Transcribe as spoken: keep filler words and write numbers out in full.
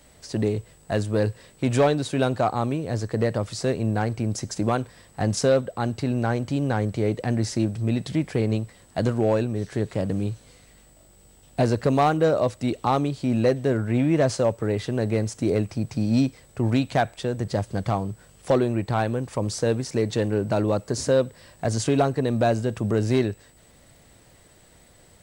today as well. He joined the Sri Lanka Army as a cadet officer in nineteen sixty-one and served until nineteen ninety-eight and received military training at the Royal Military Academy. As a commander of the army, he led the Rivirasa operation against the L T T E to recapture the Jaffna town. Following retirement from service, late General Daluwatta served as a Sri Lankan ambassador to Brazil